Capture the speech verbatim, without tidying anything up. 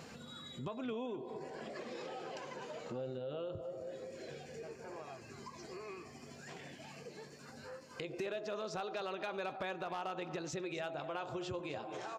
बबलू बोलो। एक तेरह चौदह साल का लड़का मेरा पैर दबा रहा था, एक जलसे में गया था, बड़ा खुश हो गया।